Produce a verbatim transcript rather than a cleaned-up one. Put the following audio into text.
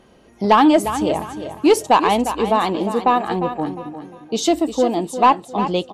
Lang ist's her. Jüst war einst über eine Inselbahn angebunden. Die Schiffe fuhren ins Watt und legten